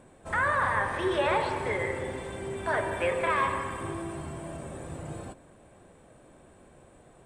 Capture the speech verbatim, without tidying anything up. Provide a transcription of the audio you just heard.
Ah, vieste. Podes entrar.